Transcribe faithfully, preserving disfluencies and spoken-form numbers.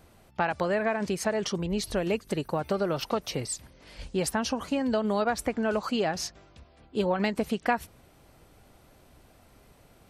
para poder garantizar el suministro eléctrico a todos los coches. Y están surgiendo nuevas tecnologías igualmente eficaces